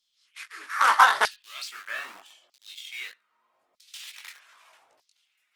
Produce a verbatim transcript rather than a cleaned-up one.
That's revenge. Holy shit.